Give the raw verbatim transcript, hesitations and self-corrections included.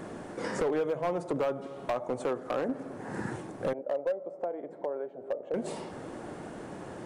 So we have a honest to God uh, conserved current, and I'm going to study its correlation functions.